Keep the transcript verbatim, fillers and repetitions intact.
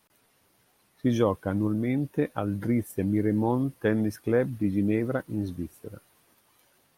Si gioca annualmente al Drizia Miremont Tennis Club di Ginevra in Svizzera.